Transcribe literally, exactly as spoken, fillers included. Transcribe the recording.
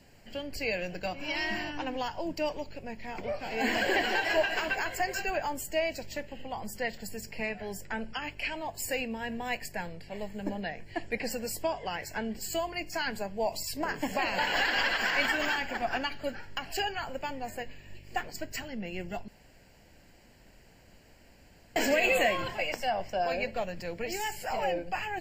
done to you, and they go, yeah. And I'm like, oh, don't look at me, I can't look at you. But I, I tend to do it on stage. I trip up a lot on stage because there's cables, and I cannot see my mic stand for love nor money because of the spotlights. And so many times I've walked smack bang into the microphone, and I could, I turn around to the band and I say, thanks for telling me you're rotten. It's waiting for yourself, though. Well, you've got to do, but it's so embarrassing.